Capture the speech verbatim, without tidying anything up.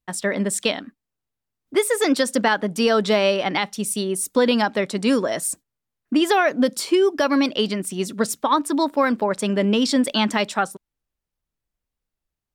in the skim. This isn't just about the D O J and F T C splitting up their to-do lists. These are the two government agencies responsible for enforcing the nation's antitrust laws.